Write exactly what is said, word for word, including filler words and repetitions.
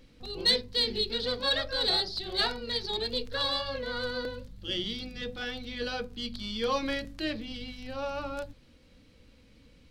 Où mettez-vous que je vole cola sur la maison de Nicole? Pris une épingle et la piquille, oh mettez-vous.